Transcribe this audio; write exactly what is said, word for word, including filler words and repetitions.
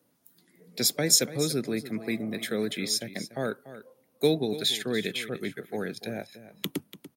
Despite supposedly completing the trilogy's second part, Gogol destroyed it shortly before his death.